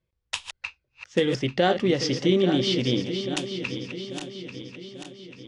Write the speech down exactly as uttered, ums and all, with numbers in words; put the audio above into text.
Theluthi tatu ya sitini ni ishirini.